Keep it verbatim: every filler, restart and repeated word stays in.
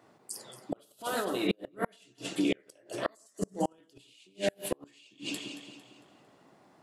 But finally, the merchant appeared and asked the boy to share for sheep.